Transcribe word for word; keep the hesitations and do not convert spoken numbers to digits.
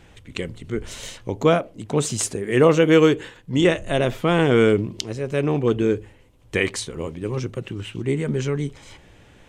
Expliquer un petit peu en quoi il consistait. Et alors j'avais mis à, à la fin euh, un certain nombre de textes. Alors évidemment, je ne vais pas tous vous les lire, mais j'en lis